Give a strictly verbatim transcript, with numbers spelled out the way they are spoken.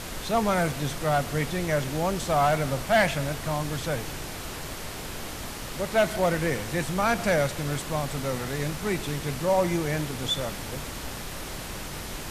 Someone has described preaching as one side of a passionate conversation. But that's what it is. It's my task and responsibility in preaching to draw you into the subject